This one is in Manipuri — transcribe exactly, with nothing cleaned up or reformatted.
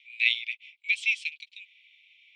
내일에 ngasi sam ka